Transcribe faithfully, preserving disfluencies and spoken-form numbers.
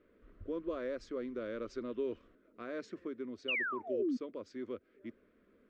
Quando Aécio ainda era senador, Aécio foi denunciado por corrupção passiva e